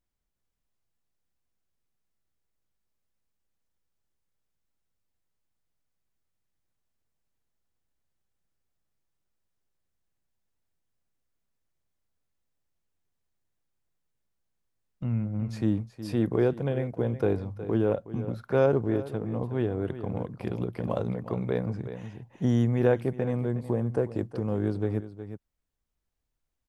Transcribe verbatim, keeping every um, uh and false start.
Mm, sí, sí, voy a tener en cuenta eso. Voy a buscar, voy a echar un ojo y a ver cómo, qué es lo que más me convence. Y mira que teniendo en cuenta que tu novio es vegetariano,